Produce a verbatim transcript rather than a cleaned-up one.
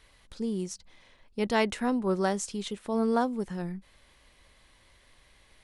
pleased, yet I trembled lest he should fall in love with her.